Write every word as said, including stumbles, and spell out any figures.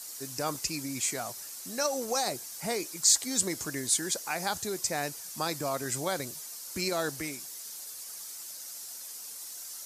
The dumb T V show. No way. Hey, excuse me, producers. I have to attend my daughter's wedding. B R B.